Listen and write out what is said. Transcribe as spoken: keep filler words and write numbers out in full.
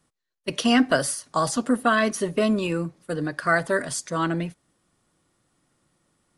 The campus also provides the venue for the MacArthur Astronomy.